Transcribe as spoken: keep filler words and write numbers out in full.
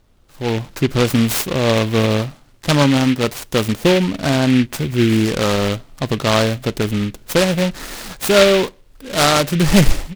for two persons, uh, the cameraman that doesn't film and the uh, other guy that doesn't say anything. So uh, today